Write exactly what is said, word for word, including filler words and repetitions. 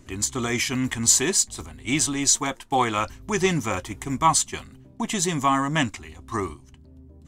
The installation consists of an easily swept boiler with inverted combustion, which is environmentally approved.